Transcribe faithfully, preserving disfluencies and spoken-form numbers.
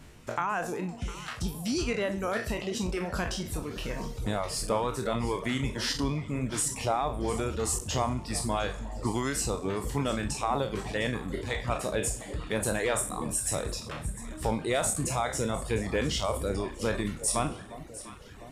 also in die Wiege der neuzeitlichen Demokratie zurückkehren. Ja, es dauerte dann nur wenige Stunden, bis klar wurde, dass Trump diesmal größere, fundamentalere Pläne im Gepäck hatte als während seiner ersten Amtszeit. Vom ersten Tag seiner Präsidentschaft, also seit dem zwanzigsten